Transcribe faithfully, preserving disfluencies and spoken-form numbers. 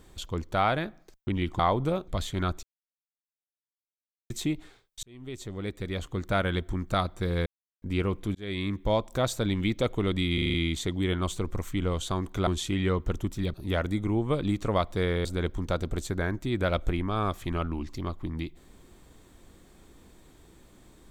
ascoltare, quindi il cloud, appassionati. Se invece volete riascoltare le puntate di Road to J in podcast, l'invito è quello di seguire il nostro profilo SoundCloud, consiglio per tutti gli Hardy Groove, lì trovate delle puntate precedenti dalla prima fino all'ultima, quindi